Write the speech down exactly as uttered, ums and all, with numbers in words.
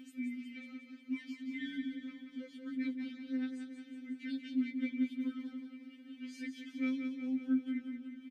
Six twelve over two.